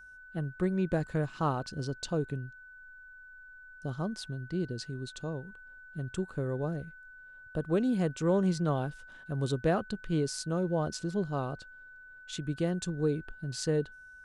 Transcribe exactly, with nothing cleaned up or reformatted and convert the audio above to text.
and bring me back her heart as a token." The huntsman did as he was told, and took her away. But when he had drawn his knife, and was about to pierce Snow White's little heart, she began to weep, and said,